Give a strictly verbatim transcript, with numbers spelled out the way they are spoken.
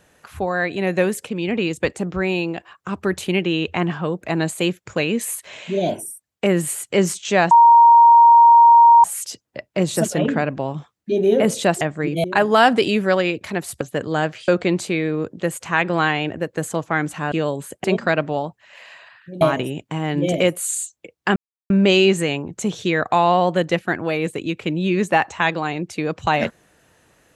for, you know, those communities, but to bring opportunity and hope and a safe place yes. is, is just, is just okay. incredible. It is. It's just every, yeah. I love that you've really kind of spoken that love spoken to this tagline that Thistle Farms has heals. It's incredible yes. body. And yes. it's amazing to hear all the different ways that you can use that tagline to apply it